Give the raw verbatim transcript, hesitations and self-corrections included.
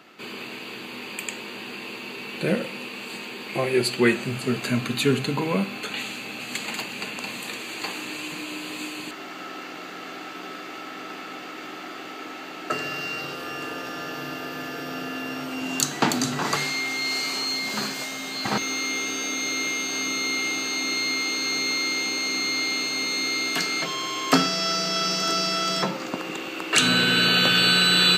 There. I'm just waiting for the temperature to go up.